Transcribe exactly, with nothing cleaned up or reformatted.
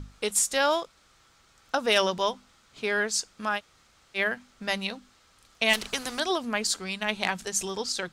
it's still available. Here's my menu, and in the middle of my screen I have this little circle